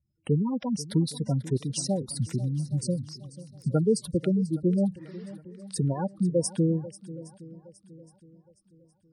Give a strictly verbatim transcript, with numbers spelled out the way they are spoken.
Genau das tust du dann für dich selbst und für niemanden sonst. Und dann wirst du beginnen, die Dinge zu merken, dass du